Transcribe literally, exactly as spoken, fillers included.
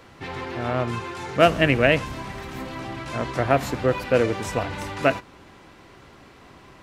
Um, well, anyway, uh, perhaps it works better with the slides. But